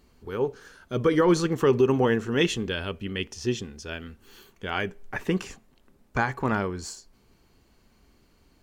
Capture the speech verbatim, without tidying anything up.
will, uh, but you're always looking for a little more information to help you make decisions. And you know, I I think back when I was